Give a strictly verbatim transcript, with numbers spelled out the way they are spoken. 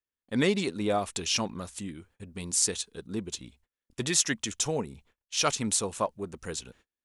Immediately after Champmathieu had been set at liberty, the district attorney shut himself up with the president.